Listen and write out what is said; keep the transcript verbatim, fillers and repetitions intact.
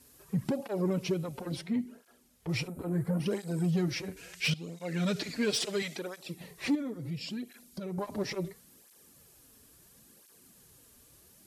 I po powrocie do Polski poszedł do lekarza i dowiedział się, że to wymaga natychmiastowej interwencji chirurgicznej, która była początkiem.